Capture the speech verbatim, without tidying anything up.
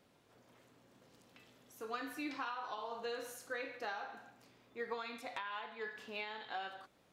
So once you have all of those scraped up, you're going to add your can of